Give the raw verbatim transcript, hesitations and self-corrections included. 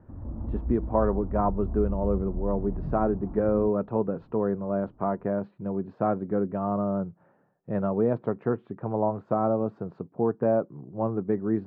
just be a part of what God was doing all over the world. We decided to go. I told that story in the last podcast. You know, we decided to go to Ghana, and and uh, we asked our church to come alongside of us and support that. One of the big reasons